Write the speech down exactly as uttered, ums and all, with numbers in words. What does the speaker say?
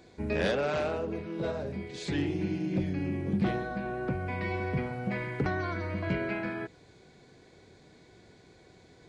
And I would like to see you again.